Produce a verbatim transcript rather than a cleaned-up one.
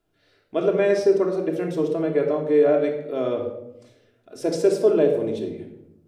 मतलब मैं इससे थोड़ा सा डिफरेंट सोचता हूँ, मैं कहता हूँ कि यार एक सक्सेसफुल लाइफ होनी चाहिए।